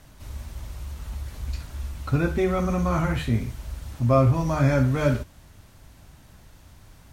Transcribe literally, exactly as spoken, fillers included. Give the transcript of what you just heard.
Could it be Ramana Maharshi, about whom I had read